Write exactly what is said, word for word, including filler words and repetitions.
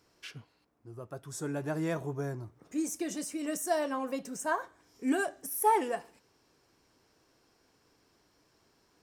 Ne va pas tout seul là derrière, Ruben. Puisque je suis le seul à enlever tout ça, le seul